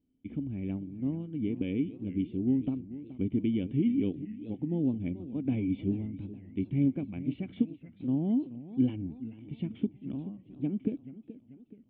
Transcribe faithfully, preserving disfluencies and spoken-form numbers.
không hài lòng nó nó dễ bể là vì sự quan tâm. Vậy thì bây giờ thí dụ một cái mối quan hệ mà có đầy sự quan tâm thì theo các bạn cái xác suất nó lành, cái xác suất nó gắn kết